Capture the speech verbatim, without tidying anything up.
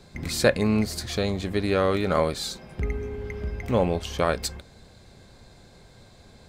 your settings to change your video, you know, it's normal shite.